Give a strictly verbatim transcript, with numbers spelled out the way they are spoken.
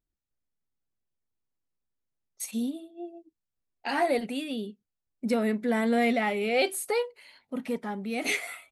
Sí. Ah, del Didi. Yo en plan lo de la Epstein, porque también.